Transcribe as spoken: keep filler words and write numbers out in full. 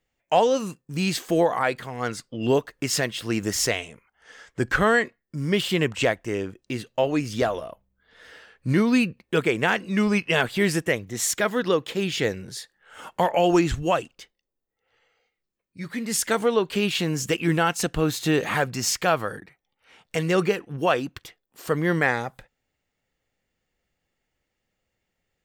All of these four icons look essentially the same. The current mission objective is always yellow. Newly, okay, not newly, now here's the thing. Discovered locations are always white. You can discover locations that you're not supposed to have discovered, and they'll get wiped from your map.